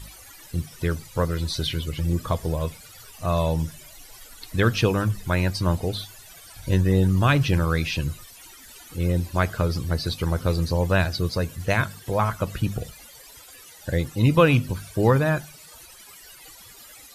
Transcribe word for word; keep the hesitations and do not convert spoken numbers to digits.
their brothers and sisters, which I knew a couple of, um, their children, my aunts and uncles, and then my generation, and my cousin, my sister, my cousins, all that. So it's like that block of people, right? Anybody before that,